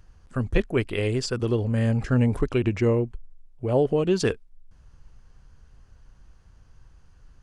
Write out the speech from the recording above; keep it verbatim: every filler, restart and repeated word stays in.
"From Pickwick, eh?" said the little man, turning quickly to Job. "Well, what is it?"